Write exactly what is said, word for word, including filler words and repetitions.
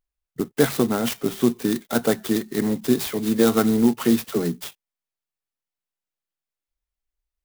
Le personnage peut sauter, attaquer et monter sur divers animaux préhistoriques.